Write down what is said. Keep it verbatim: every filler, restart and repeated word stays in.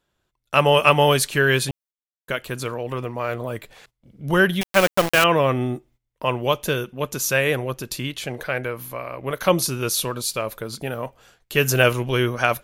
I'm I'm always curious, and you've got kids that are older than mine, like, where do you kind of come down on on what to what to say and what to teach, and kind of uh, when it comes to this sort of stuff, because, you know, kids inevitably have